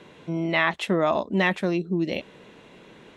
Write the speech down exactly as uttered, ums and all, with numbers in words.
natural, naturally who they are.